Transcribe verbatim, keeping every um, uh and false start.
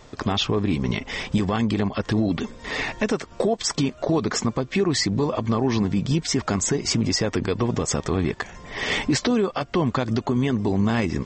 нашего времени, Евангелием от Иуды. Этот коптский кодекс на папирусе был обнаружен в Египте в конце семидесятых годов двадцатого века. Историю о том, как документ был найден